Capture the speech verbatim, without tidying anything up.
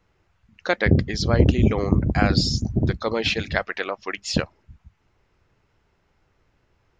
Cuttack is widely known as the commercial capital of Odisha.